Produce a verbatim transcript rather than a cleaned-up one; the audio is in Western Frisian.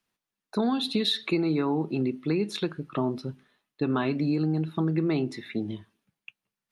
Tongersdeis kinne jo yn de pleatslike krante de meidielingen fan de gemeente fine.